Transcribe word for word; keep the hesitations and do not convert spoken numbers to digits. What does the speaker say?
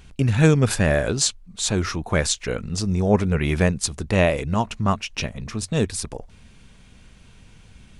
In home affairs, social questions, and the ordinary events of the day, not much change was noticeable.